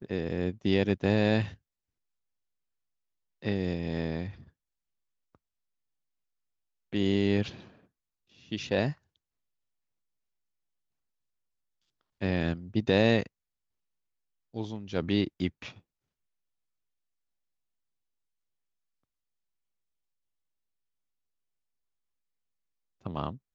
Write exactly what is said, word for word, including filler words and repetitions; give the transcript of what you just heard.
Ee, diğeri de ee, bir şişe. Ee, bir de uzunca bir ip. Tamam.